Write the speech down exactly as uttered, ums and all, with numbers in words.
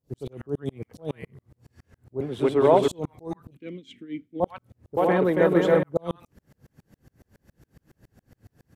So they're bringing the claim. Was it also important to demonstrate what the family members have gone